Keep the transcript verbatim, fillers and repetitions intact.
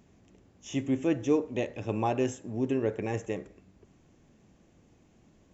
she prefer joke that her mothers wouldn't recognise them